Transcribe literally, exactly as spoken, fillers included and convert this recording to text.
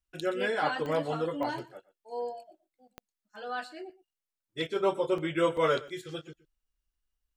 জন্য আর তোমরা বন্ধুরা পাশে থাকো। ও ভালোবাসে, দেখতে তো কত ভিডিও করে, কি সুন্দর